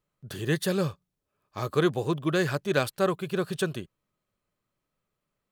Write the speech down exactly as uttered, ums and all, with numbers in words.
ଧୀରେ ଚାଲ । ଆଗରେ ବହୁତ ଗୁଡ଼ାଏ ହାତୀ ରାସ୍ତା ରୋକିକି ରଖିଚନ୍ତି ।